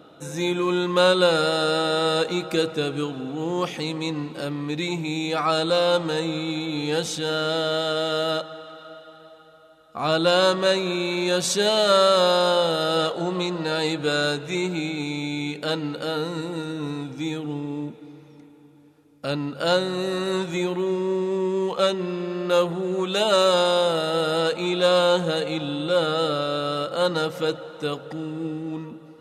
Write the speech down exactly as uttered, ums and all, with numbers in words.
ينزل الملائكة بالروح من أمره على من يشاء على من يشاء من عباده أن أنذروا أن أنذروا أنه لا إله إلا أنا فاتقون